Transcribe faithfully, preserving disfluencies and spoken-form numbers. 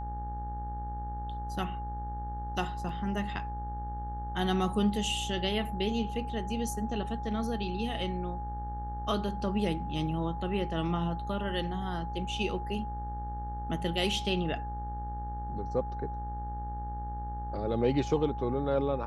صح، صح، صح، عندك حق. انا ما كنتش جاية في بالي الفكرة دي، بس انت لفتت نظري ليها انه اه ده الطبيعي. يعني هو الطبيعي لما هتقرر انها تمشي اوكي، ما ترجعيش تاني بقى. بالظبط كده. آه، لما يجي شغل تقول لنا يلا